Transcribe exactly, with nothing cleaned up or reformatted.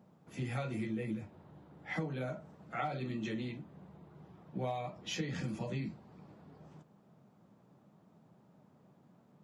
في هذه الليلة حول عالم جليل وشيخ فضيل